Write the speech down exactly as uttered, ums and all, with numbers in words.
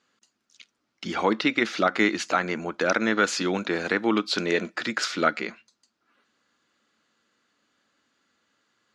Die heutige Flagge ist eine moderne Version der Revolutionären Kriegsflagge.